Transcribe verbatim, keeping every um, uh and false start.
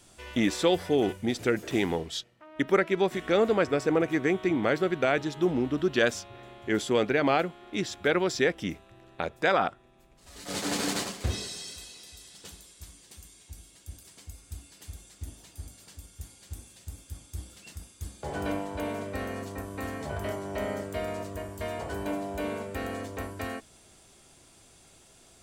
E Soul Full, mister Timmons. E por aqui vou ficando, mas na semana que vem tem mais novidades do mundo do jazz. Eu sou André Amaro e espero você aqui. Até lá!